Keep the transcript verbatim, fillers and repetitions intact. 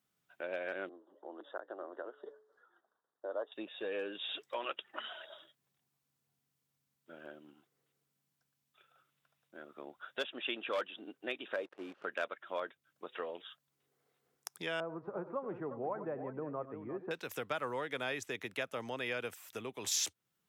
Um, only a second, I'll get it for you. It actually says on it, um, there we go. This machine charges ninety-five p for debit card withdrawals. Yeah, as long as you're warned and you know not to use it. If they're better organised, they could get their money out of the local